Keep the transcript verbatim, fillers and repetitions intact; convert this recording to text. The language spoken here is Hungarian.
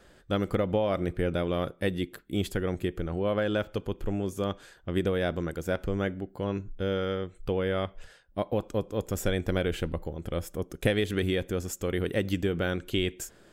de amikor a Barni például a egyik Instagram képén a Huawei laptopot promózza, a videójában meg az Apple MacBookon ö, tolja, a, ott, ott, ott szerintem erősebb a kontraszt. Ott kevésbé hihető az a sztori, hogy egy időben két